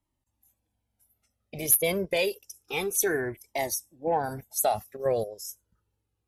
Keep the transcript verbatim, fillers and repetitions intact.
It is then baked and served as warm soft rolls.